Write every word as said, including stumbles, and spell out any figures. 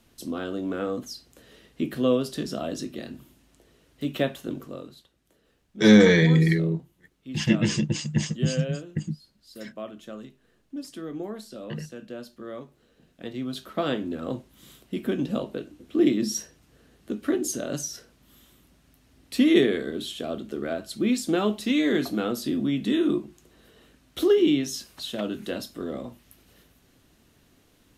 smiling mouths. He closed his eyes again. He kept them closed. Mister Amorso, he shouted. Yes, said Botticelli. Mister Amorso, said Despereaux, and he was crying now. He couldn't help it. Please, the princess. Tears, shouted the rats. We smell tears, Mousie, we do. Please, shouted Despereaux.